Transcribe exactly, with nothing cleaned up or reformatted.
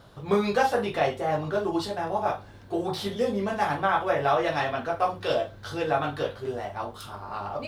มึงก็สนิทไก่แจมึงก็รู้ใช่ไหมว่าแบบกูคิดเรื่องนี้มานานมากเว้ยแล้วยังไงมันก็ต้องเกิดขึ้นแล้วมันเกิดขึ้นแล้วครับ